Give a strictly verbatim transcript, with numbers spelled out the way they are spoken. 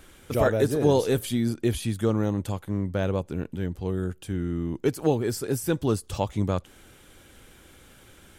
job as it's, is. Well, if she's if she's going around and talking bad about the, the employer to it's well, it's as simple as talking about